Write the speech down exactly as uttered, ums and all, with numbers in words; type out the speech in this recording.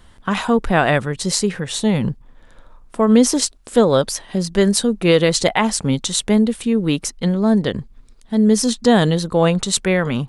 I hope, however, to see her soon, for Missus Phillips has been so good as to ask me to spend a few weeks in London, and Missus Dunn is going to spare me.